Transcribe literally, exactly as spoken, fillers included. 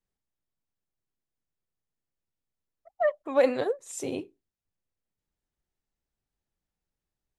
Bueno, sí.